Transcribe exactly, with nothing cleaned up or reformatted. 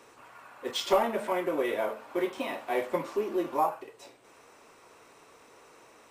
It's trying to find a way out, but it can't. I've completely blocked it.